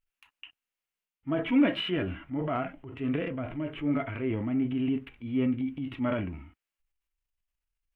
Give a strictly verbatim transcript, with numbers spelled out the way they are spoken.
Machunga achiel mobar otenore e bath machunga ariyo manigi lith yien gi it maralum.